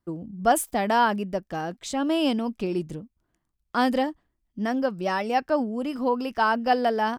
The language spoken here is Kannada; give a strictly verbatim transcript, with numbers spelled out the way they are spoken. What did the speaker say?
ಬಸ್ ತಡಾ ಆಗಿದ್ದಕ್ಕ ಕ್ಷಮೆ ಏನೋ ಕೇಳಿದ್ರು ಆದ್ರ ನಂಗ ವ್ಯಾಳ್ಯಾಕ್ಕ ಊರಿಗ್ ಹೋಗ್ಲಿಕ್ ಆಗಲ್ಲಲಾ.